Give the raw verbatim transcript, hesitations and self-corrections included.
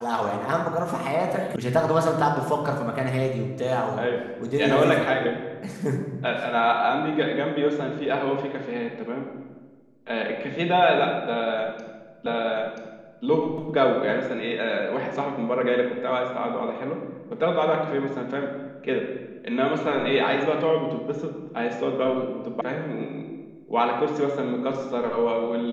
قهوه يعني اهم قرار في حياتك مش هتاخده مثلا وانت قاعد بتفكر في مكان هادي وبتاع و... ايوه، والدنيا يعني اقول لك لذيذه. حاجه. انا عندي ج- جنبي مثلا في قهوه وفي كافيهات، تمام. آه، الكافيه ده لا، ده ده له جو، يعني مثلا ايه، آه، واحد صاحبك من بره جاي لك وبتاع عايز تقعدوا قعده حلوه، وتاخدوا قعده على الكافيه مثلا، فاهم كده. انما مثلا ايه، عايز بقى تقعد وتتبسط، عايز تقعد بقى وتبقى فاهم و... وعلى كرسي مثلا مكسر